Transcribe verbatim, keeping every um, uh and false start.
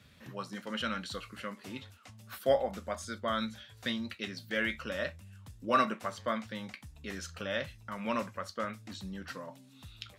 was the information on the subscription page. Four of the participants think it is very clear. One of the participants think it is clear, and one of the participants is neutral.